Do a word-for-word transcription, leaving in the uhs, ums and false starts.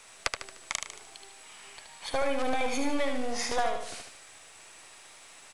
Sorry when I zoom in slow.